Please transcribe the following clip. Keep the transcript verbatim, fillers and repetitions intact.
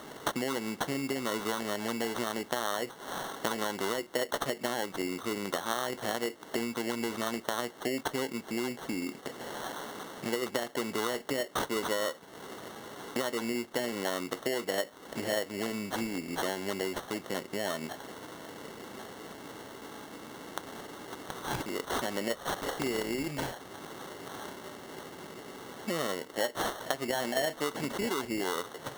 More than ten demos running on Windows ninety-five, running on DirectX technology, including the high, padded, theme for Windows ninety-five, full tilt, and Fury Cube. And that was back when DirectX was uh, not a new thing. Um, before that, you had WinG on Windows three point one. And the next page. Oh, that's, that's a guy in the ad for a computer here.